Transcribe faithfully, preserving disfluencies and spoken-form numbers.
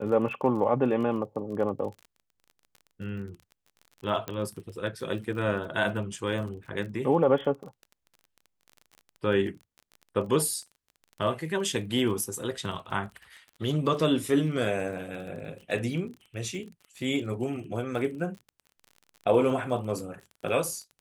لا مش كله، عادل امام مثلا جامد قوي. مم. لا خلاص، كنت أسألك سؤال كده أقدم شوية من الحاجات دي. قول يا باشا اسأل. طيب. طب بص، هو كده كده مش هتجيبه، بس أسألك عشان أوقعك. مين بطل فيلم آه، قديم ماشي فيه نجوم مهمة جدا، أولهم أحمد مظهر؟ خلاص.